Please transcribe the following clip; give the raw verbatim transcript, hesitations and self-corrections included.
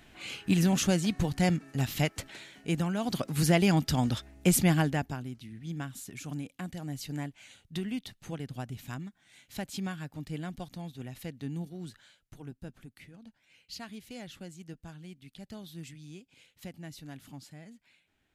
Ils ont choisi pour thème la fête. Et dans l'ordre, vous allez entendre Esmeralda parler du huit mars, journée internationale de lutte pour les droits des femmes. Fatima raconter l'importance de la fête de Nowrouz pour le peuple kurde. Charifé a choisi de parler du quatorze juillet, fête nationale française.